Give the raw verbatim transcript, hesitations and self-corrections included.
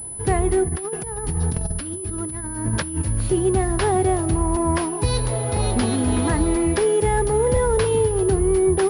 వరము నీ మందిరములో నేనుండు